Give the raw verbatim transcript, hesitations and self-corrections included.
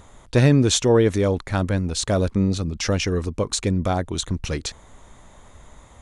To him, the story of the old cabin, the skeletons, and the treasure of the buckskin bag was complete.